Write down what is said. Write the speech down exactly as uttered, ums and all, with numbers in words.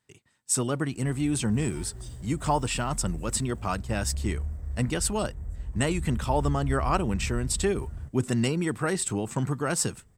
Celebrity interviews or news, you call the shots on what's in your podcast queue. And guess what? Now you can call them on your auto insurance too with the Name Your Price tool from Progressive.